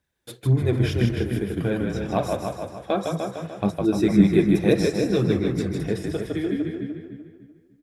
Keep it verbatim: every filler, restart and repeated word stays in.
Du 'ne bestimmte Frequenz hast fast? Hast du das irgendwie getestet oder gibt's 'n Test dafür?